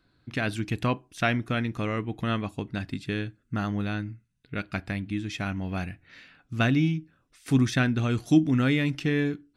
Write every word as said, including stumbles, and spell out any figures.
که از رو کتاب سعی میکنن این کارا رو بکنن و خب نتیجه معمولا رقت انگیز و شرم‌آوره. ولی فروشنده های خوب اونایی هستن که